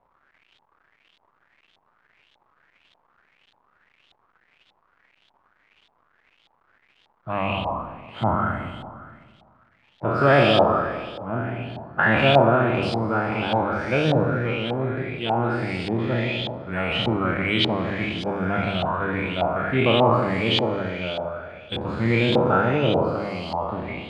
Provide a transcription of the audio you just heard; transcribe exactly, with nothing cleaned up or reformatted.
في براءة من التصميم اللي انت بتعمله ولا على طول؟